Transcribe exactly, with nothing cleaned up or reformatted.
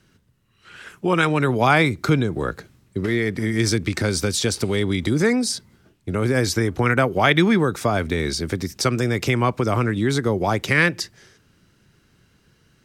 Well, and I wonder, why couldn't it work? Is it because that's just the way we do things? You know, as they pointed out, why do we work five days? If it's something that came up with one hundred years ago, why can't